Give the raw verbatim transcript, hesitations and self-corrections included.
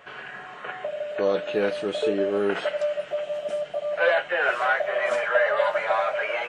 Broadcast receivers. Good afternoon, Mike. My name is Ray. Roll me off a Yankee.